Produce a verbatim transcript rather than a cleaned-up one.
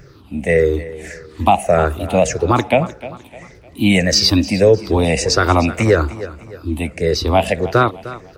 de Baza y toda su comarca, y en ese sentido, pues esa garantía de que se va a ejecutar